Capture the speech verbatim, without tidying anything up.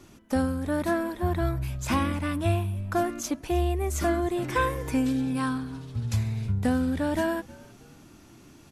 또로로로롱 사랑의 꽃이 피는 소리가 들려. 또로로